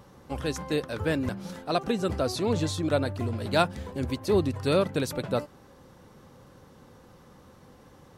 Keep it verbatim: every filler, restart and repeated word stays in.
Restez vaine. À la présentation, je suis Mrana Kilomega, invité auditeur, téléspectateur.